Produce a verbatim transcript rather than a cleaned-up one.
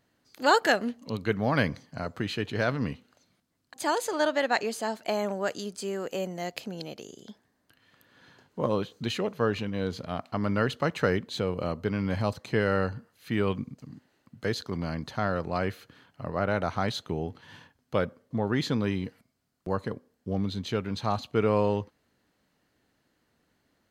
Welcome. Well, good morning. I appreciate you having me. Tell us a little bit about yourself and what you do in the community. Well, the short version is uh, I'm a nurse by trade, so I've uh, been in the healthcare field basically my entire life, uh, right out of high school. But more recently, work at Women's and Children's Hospital.